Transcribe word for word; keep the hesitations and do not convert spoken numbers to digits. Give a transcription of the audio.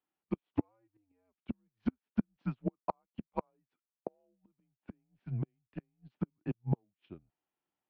The striving after existence is what occupies all living things and maintains them in motion.